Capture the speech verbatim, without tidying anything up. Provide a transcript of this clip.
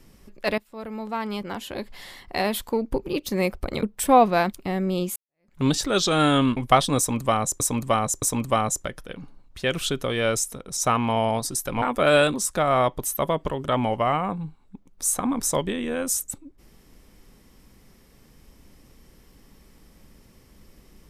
reformowanie naszych szkół publicznych, kluczowe miejsce. Myślę, że ważne są dwa, są dwa, są dwa aspekty. Pierwszy to jest samo systemowe. Polska podstawa programowa sama w sobie jest